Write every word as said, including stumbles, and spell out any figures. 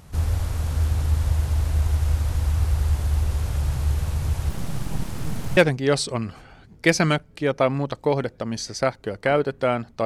Tietenkin jos on kesämökkiä tai muuta kohdetta, missä sähköä käytetään, tai